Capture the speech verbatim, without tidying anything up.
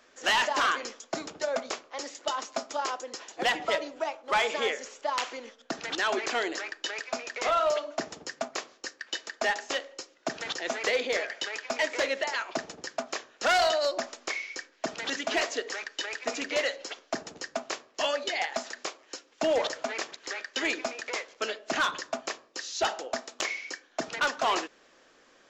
Last time. Too dirty and the spot's still popping. Everybody wrecked, no right signs here. Of stopping. Now we turn it. Oh, that's it. And stay here and take it down. Oh, did you catch it? Did you get it? Oh yes. Four, three, from the top. Shuffle. I'm calling it.